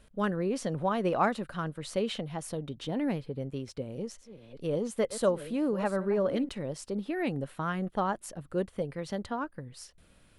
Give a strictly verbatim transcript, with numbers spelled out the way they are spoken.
One reason why the art of conversation has so degenerated in these days is that so few have a real interest in hearing the fine thoughts of good thinkers and talkers.